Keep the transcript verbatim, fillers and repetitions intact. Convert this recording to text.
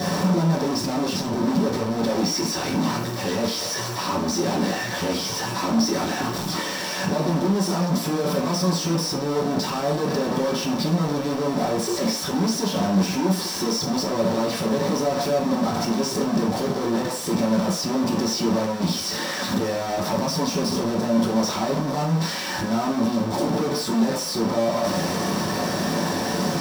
Man hat den islamischen Religion oder ist sie sein. Rechts haben sie alle. Rechts haben sie alle. Laut dem Bundesamt für Verfassungsschutz wurden Teile der deutschen Klimabewegung als extremistisch eingestuft. Das muss aber gleich vorweg gesagt werden. Um Aktivistinnen der Gruppe Letzte Generation geht es hierbei nicht. Der Verfassungsschutzpräsident Thomas Heidenmann nahm die Gruppe zuletzt sogar